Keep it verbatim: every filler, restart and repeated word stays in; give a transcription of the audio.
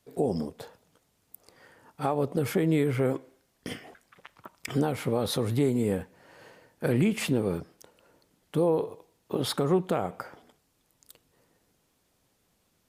омут. А в отношении же нашего осуждения личного, то скажу так.